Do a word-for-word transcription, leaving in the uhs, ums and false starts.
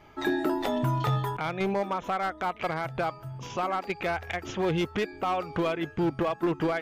Animo masyarakat terhadap Salatiga Expo Hybrid tahun dua ribu dua puluh dua